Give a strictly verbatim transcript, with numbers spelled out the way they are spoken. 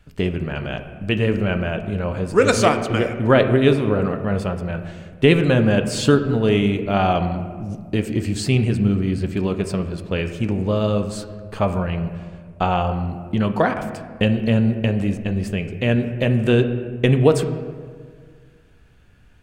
David Mamet. David Mamet, you know, has... Renaissance has, man. Right, he is a Renaissance man. David Mamet certainly, um, if, if you've seen his movies, if you look at some of his plays, he loves covering, um, you know, graft and, and, and these and these things. And and the and what's